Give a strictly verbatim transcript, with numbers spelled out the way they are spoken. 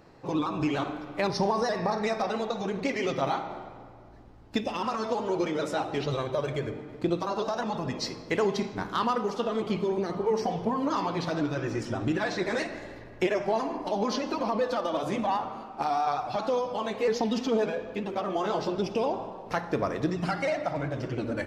করলাম, দিলাম, এখন সমাজে এক ভাগ নিয়ে তাদের মতো গরিবকে দিল তারা, কিন্তু আমার হয়তো অন্য গরিব আছে আত্মীয় স্বজন, আমি তাদেরকে দেবো, কিন্তু তারা তো তাদের মতো দিচ্ছে, এটা উচিত না। আমার গোষ্ঠটা আমি কি করবো না করবো সম্পূর্ণ আমাকে স্বাধীনতা দিয়েছে ইসলাম। বিধায় সেখানে এরকম অঘোষিত ভাবে চাঁদাবাজি বা হয়তো অনেকে সন্তুষ্ট হয়ে দেয়, কিন্তু কারোর মনে অসন্তুষ্ট থাকতে পারে, যদি থাকে তাহলে এটা জটিলতা দেয়।